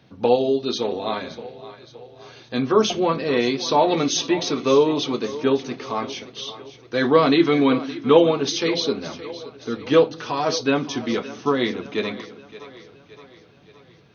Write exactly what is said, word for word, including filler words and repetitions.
bold as a lion. In verse one a, Solomon speaks of those with a guilty conscience. They run even when no one is chasing them. Their guilt caused them to be afraid of getting